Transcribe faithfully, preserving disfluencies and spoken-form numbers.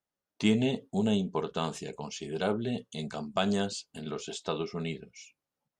Tiene una importancia considerable en campañas en los Estados Unidos.